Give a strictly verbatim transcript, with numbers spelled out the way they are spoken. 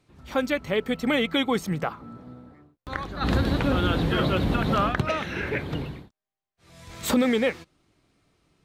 현재 대표팀을 이끌고 있습니다. 손흥민은